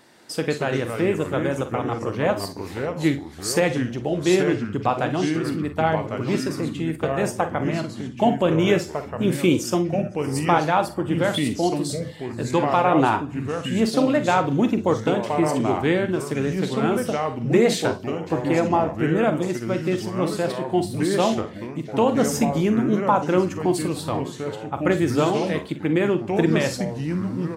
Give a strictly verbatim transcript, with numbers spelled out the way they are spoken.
A Secretaria fez, através da Paraná Projetos, de sede de bombeiros, de batalhão de polícia militar, de polícia científica, destacamento, companhias, enfim, são espalhados por diversos pontos do Paraná. E isso é um legado muito importante que este governo, a Secretaria de Segurança, deixa, porque é uma primeira vez que vai ter esse processo de construção e todas seguindo um padrão de construção. A previsão é que primeiro trimestre